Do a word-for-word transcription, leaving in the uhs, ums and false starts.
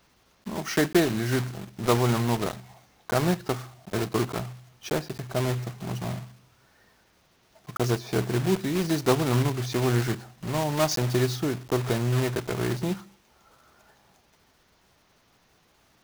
Ну, в шейпе лежит довольно много коннектов. Это только часть этих коннектов. Можно показать все атрибуты. И здесь довольно много всего лежит. Но нас интересует только некоторые из них.